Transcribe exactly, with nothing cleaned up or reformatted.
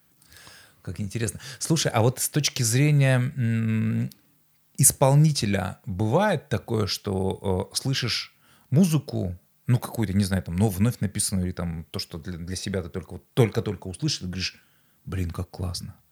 Как интересно. Слушай, а вот с точки зрения м- исполнителя бывает такое, что э, слышишь музыку, ну какую-то, не знаю, там, но вновь написанную, или там то, что для, для себя ты только, вот, только-только услышишь, и говоришь, блин, как классно.